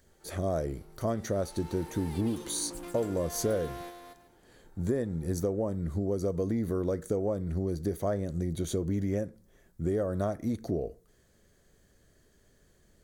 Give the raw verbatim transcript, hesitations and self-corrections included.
high, contrasted the two groups. Allah said, "Then is the one who was a believer like the one who is defiantly disobedient? They are not equal."